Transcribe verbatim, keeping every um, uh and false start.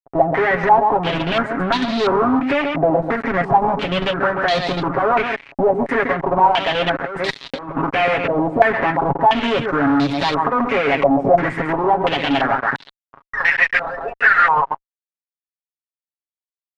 plantea ya como el mes más violento de los últimos años teniendo en cuenta este indicador, y así se lo confirmaba Cadena Pérez, el diputado provincial Juan Cruz Candy, quien está al frente de la Comisión de Seguridad de la Cámara Baja.